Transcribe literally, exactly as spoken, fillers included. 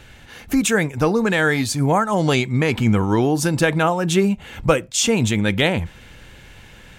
featuring the luminaries who aren't only making the rules in technology, but changing the game.